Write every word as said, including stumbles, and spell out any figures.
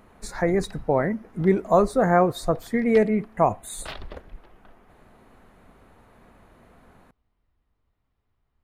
This highest point will also have subsidiary tops.